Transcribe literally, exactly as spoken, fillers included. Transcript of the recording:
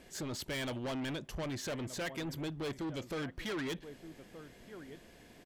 In a span of one minute, twenty-seven seconds, midway through the third period.